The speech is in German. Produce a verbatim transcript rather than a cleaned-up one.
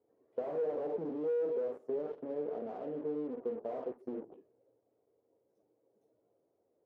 Daher hoffen wir, dass sehr schnell eine Einigung mit dem Rat erzielt wird.